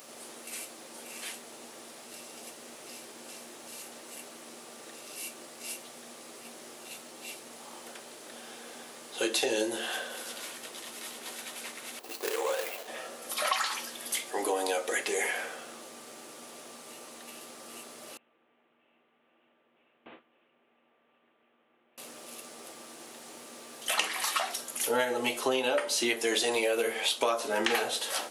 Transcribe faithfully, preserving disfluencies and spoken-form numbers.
So ten, stay away from going up right there. Alright, let me clean up and see if there's any other spots that I missed.